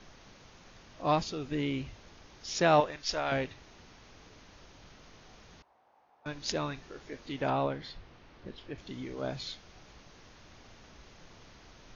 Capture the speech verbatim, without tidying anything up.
also the sell inside. I'm selling for fifty dollars. It's fifty U S.